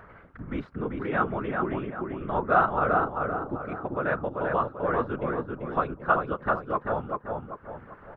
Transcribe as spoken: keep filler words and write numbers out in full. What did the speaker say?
বিষ্ণুপ্ৰিয়া মণিপুৰী নগা আৰু কুকিসকলে বসবাস কৰে যদিও সংখ্যাত যথেষ্ট কম।